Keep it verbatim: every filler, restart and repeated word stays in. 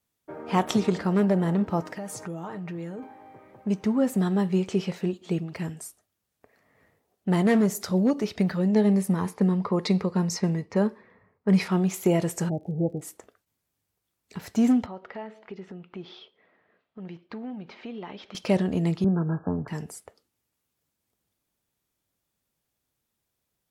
Herzlich willkommen bei meinem Podcast Raw and Real, wie du als Mama wirklich erfüllt leben kannst. Mein Name ist Ruth, ich bin Gründerin des Mastermom Coaching Programms für Mütter und ich freue mich sehr, dass du heute hier bist. Auf diesem Podcast geht es um dich und wie du mit viel Leichtigkeit und Energie Mama sein kannst.